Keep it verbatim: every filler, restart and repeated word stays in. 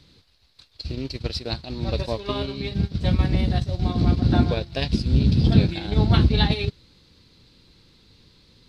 Sini dipersilahkan membuat kopi, membuat teh. Sini disediakan.